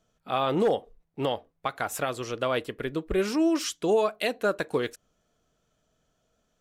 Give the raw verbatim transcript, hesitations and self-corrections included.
А, но, но, пока сразу же давайте предупрежу, что это такой